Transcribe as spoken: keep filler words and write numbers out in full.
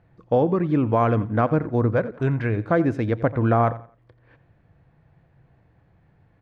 ஓபரியில் வாழும் நபர் ஒருவர் இன்று கைது செய்யப்பட்டுள்ளார்.